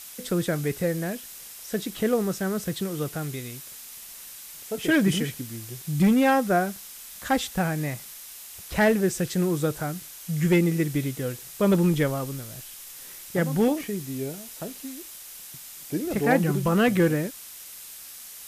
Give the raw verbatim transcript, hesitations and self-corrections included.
çalışan veteriner saçı kel olmasına rağmen saçını uzatan biriydi. Saç Şöyle düşün. Gibiydi. Dünyada kaç tane kel ve saçını uzatan güvenilir biri gördün? Bana bunun cevabını ver. Ya ama bu şeydi ya. Sanki tekrar diyorum, bana göre